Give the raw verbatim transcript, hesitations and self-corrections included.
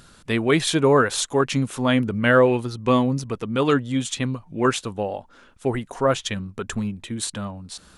They wasted o'er a scorching flame the marrow of his bones, but the miller used him worst of all, for he crushed him between two stones.